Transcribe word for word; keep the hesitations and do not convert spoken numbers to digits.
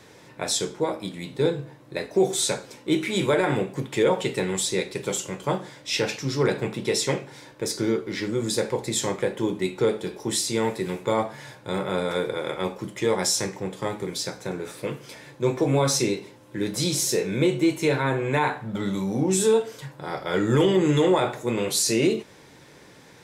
À ce poids, il lui donne la course. Et puis voilà mon coup de cœur qui est annoncé à quatorze contre un. Je cherche toujours la complication parce que je veux vous apporter sur un plateau des cotes croustillantes et non pas un, un, un coup de cœur à cinq contre un comme certains le font. Donc pour moi c'est le dix Mediterrana Blues, un long nom à prononcer.